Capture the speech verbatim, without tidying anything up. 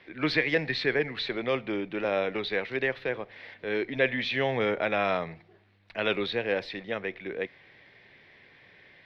lozérienne des Cévennes ou cévenole de, de la Lozère. Je vais d'ailleurs faire euh, une allusion euh, à, la, à la Lozère et à ses liens avec le... Avec